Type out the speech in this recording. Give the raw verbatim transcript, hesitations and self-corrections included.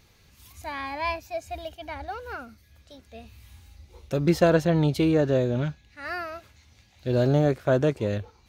सारा ऐसे ऐसे लेके डालो ना ठीक है, तब भी सारा सर नीचे ही आ जाएगा ना। हाँ, तो डालने का फायदा क्या है?